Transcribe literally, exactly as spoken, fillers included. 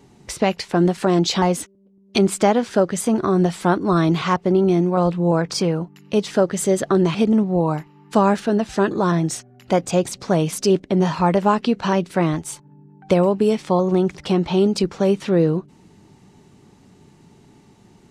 expect from the franchise. Instead of focusing on the front line happening in World War Two, it focuses on the hidden war, far from the front lines, that takes place deep in the heart of occupied France. There will be a full-length campaign to play through,